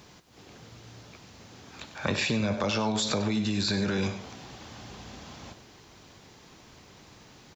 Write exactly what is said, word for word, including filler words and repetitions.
афина пожалуйста выйди из игры